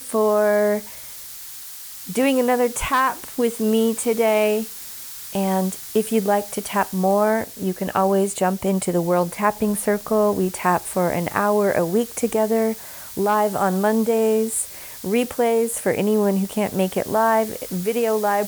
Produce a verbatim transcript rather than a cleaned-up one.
for doing another tap with me today. And if you'd like to tap more, you can always jump into the World Tapping Circle. We tap for an hour a week together, live on Mondays, replays for anyone who can't make it live, video live